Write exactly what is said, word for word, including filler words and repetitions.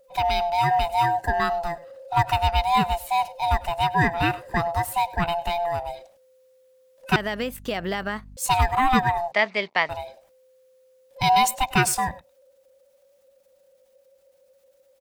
que me envió me dio un comando, lo que debería decir y lo que debo hablar Juan doce cuarenta y nueve. Cada vez que hablaba, se logró la voluntad del Padre. En este caso,